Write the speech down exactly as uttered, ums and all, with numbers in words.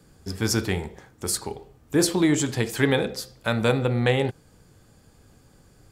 is visiting the school. This will usually take three minutes, and then the main